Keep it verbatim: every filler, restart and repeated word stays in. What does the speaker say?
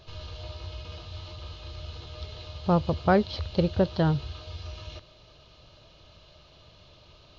папа пальчик три кота.